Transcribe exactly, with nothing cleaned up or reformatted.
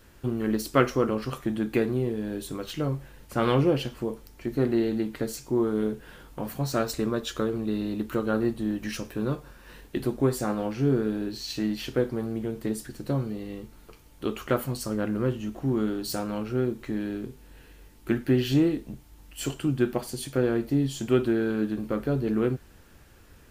Ils ne laissent pas le choix à leurs joueurs que de gagner euh, ce match-là, hein. C'est un enjeu à chaque fois. En tout cas, les, les classicos euh, en France, ça reste les matchs quand même les, les plus regardés de- du championnat. Et donc, ouais, c'est un enjeu. Euh, c'est- je sais pas avec combien de millions de téléspectateurs, mais dans toute la France, ça regarde le match. Du coup, euh, c'est un enjeu que, que le P S G, surtout de par sa supériorité, se doit de, de ne pas perdre. Et l'O M